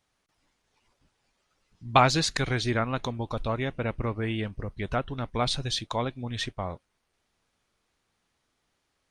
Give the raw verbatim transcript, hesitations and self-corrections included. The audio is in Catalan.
Bases que regiran la convocatòria per a proveir en propietat una plaça de psicòleg municipal.